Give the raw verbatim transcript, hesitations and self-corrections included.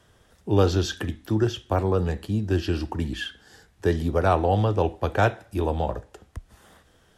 Les Escriptures parlen aquí de Jesucrist, d'alliberar l'home del pecat i la mort.